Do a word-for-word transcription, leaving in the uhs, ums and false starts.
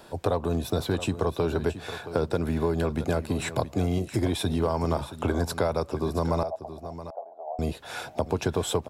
Opravdu nic nesvědčí pro to, že by ten vývoj měl být nějaký špatný, i když se díváme na klinická data, to znamená na počet osob,